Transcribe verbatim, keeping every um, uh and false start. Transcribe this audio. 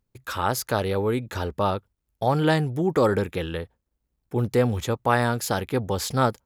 खास कार्यावळीक घालपाक ऑनलायन बूट ऑर्डर केल्ले, पूण ते म्हज्या पांयांक सारके बसनात.